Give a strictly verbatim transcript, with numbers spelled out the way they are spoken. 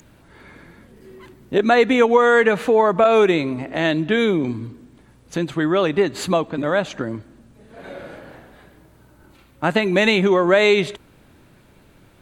It may be a word of foreboding and doom, since we really did smoke in the restroom. I think many who are raised